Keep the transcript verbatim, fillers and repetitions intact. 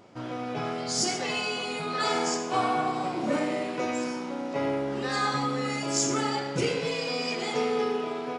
Now it's repeating.